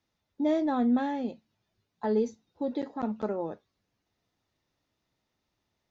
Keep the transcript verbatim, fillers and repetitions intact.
แน่นอนไม่ อลิซพูดด้วยความโกรธ